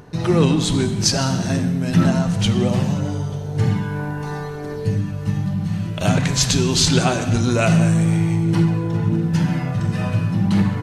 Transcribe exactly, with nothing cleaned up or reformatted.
It grows with time, and after all, I can still slide the line.